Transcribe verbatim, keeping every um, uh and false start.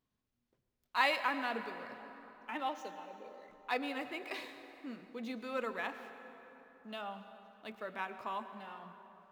I I'm not a booer. I'm also not a booer. I mean, I think, hmm, would you boo at a ref? No. Like for a bad call? No.